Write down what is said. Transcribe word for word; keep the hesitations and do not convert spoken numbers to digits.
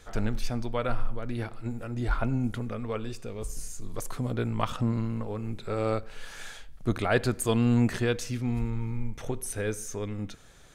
Dann nimmt dich dann so bei der, bei die, an die Hand und dann überlegt er, was, was können wir denn machen und äh, begleitet so einen kreativen Prozess und